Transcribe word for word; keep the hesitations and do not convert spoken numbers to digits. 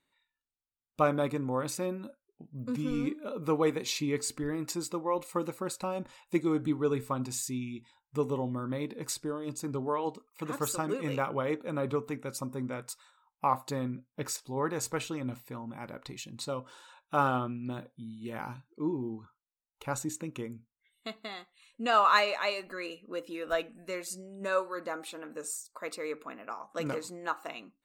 by Megan Morrison, the mm-hmm. uh, the way that she experiences the world for the first time. I think it would be really fun to see The Little Mermaid experiencing the world for the Absolutely. first time in that way. And I don't think that's something that's often explored, especially in a film adaptation. So, um, yeah. Ooh, Cassie's thinking. No, I, I agree with you. Like, there's no redemption of this criteria point at all. Like, no. There's nothing.